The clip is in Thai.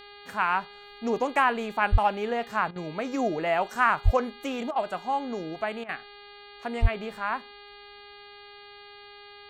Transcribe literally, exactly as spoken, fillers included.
ค่ะหนูต้องการรีฟันตอนนี้เลยค่ะหนูไม่อยู่แล้วค่ะคนจีนเพิ่งออกจากห้องหนูไปเนี่ยทำยังไงดีคะ